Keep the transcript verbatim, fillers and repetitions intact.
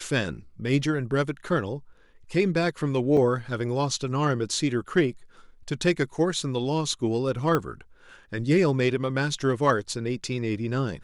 Fenn, Major and Brevet Colonel, came back from the war, having lost an arm at Cedar Creek, to take a course in the law school at Harvard, and Yale made him a Master of Arts in eighteen eighty-nine.